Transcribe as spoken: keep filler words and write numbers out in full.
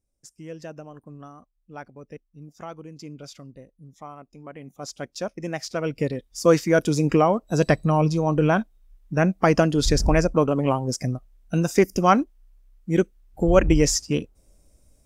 Scale చేద్దాం అనుకున్నా, లేకపోతే ఇన్ఫ్రా గురించి ఇంట్రెస్ట్ ఉంటే, ఇన్ఫ్రా నథింగ్ బట్ ఇన్ఫ్రాస్ట్రక్చర్, ఇది next level career. So if you are choosing cloud as a technology want to learn, then Python చూస్ చేసుకోండి as a programming language కింద. And the fifth one, మీరు core DSA